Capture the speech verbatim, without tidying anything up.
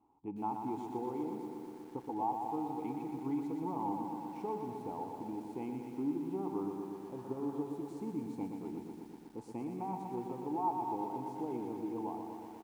Did not the historians, the philosophers of ancient Greece and Rome, show themselves to be the same shrewd observers as those of succeeding centuries, the same masters of the logical and slaves of the illogical?